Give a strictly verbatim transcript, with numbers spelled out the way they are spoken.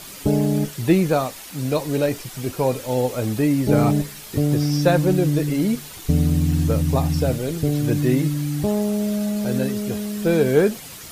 These are not related to the chord at all, and these are it's the seven of the E, the flat seven, which is the D, and then it's the third